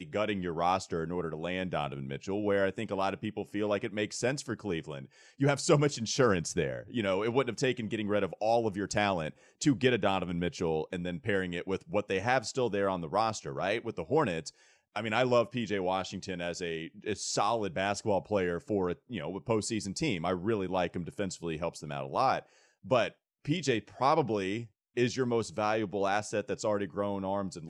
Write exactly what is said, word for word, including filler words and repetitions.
gutting your roster in order to land Donovan Mitchell, where I think a lot of people feel like it makes sense for Cleveland. You have so much insurance there. You know, it wouldn't have taken getting rid of all of your talent to get a Donovan Mitchell and then pairing it with what they have still there on the roster, right? With the Hornets. I mean, I love P J Washington as a, a solid basketball player for a, you know, a postseason team. I really like him defensively, helps them out a lot. But P J probably is your most valuable asset that's already grown arms and